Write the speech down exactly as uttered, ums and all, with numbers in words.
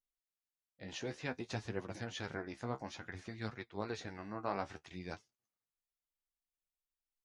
En Suecia, dicha celebración se realizaba con sacrificios rituales en honor a la fertilidad.